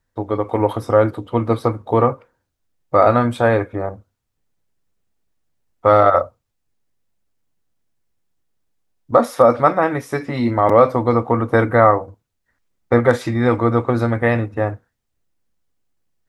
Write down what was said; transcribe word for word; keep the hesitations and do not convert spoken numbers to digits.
وكده كله خسر عيلته كل ده بسبب الكورة. فأنا مش عارف يعني. فبس فأتمنى إن السيتي مع الوقت وكده كله ترجع، وترجع الشديدة وكده كله زي ما كانت يعني.